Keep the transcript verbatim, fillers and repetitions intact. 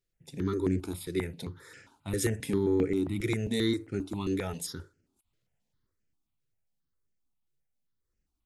ti rimangono impresse dentro. Ad esempio, eh, dei Green Day, ventuno Guns.